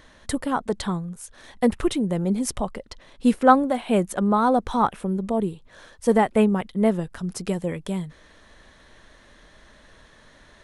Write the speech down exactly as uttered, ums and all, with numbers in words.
took out the tongues, and putting them in his pocket, he flung the heads a mile apart from the body, so that they might never come together again.